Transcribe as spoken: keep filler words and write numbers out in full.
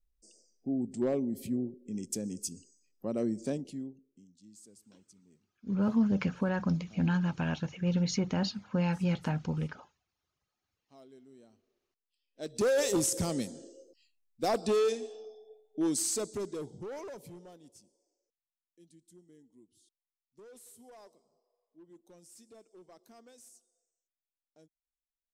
who will dwell with you in eternity. Father, we thank you in Jesus' mighty name. Luego de que fuera acondicionada para recibir visitas, fue abierta al público. Hallelujah. A day is coming. That day will separate the whole of humanity into two main groups. Those who are will be considered overcomers, and